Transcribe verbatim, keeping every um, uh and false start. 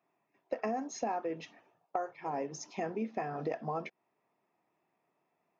The Anne Savage archives can be found at Montreal